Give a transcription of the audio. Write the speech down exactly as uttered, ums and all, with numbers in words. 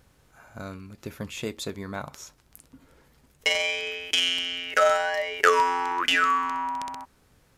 um, with different shapes of your mouth.